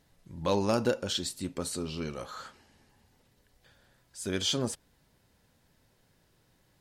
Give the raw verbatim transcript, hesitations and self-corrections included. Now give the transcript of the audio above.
Баллада о шести пассажирах. Совершенно